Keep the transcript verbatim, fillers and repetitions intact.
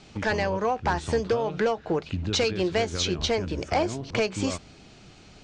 că în Europa sunt două blocuri, cei din vest și cei din est, că există